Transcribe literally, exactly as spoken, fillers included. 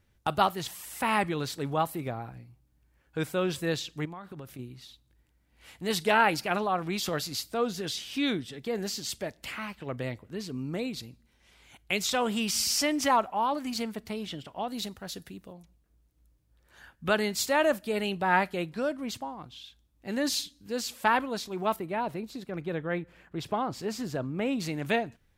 about this fabulously wealthy guy who throws this remarkable feast. And this guy, he's got a lot of resources. He throws this huge, again, this is a spectacular banquet. This is amazing. And so he sends out all of these invitations to all these impressive people. But instead of getting back a good response, and this, this fabulously wealthy guy thinks he's going to get a great response. This is an amazing event.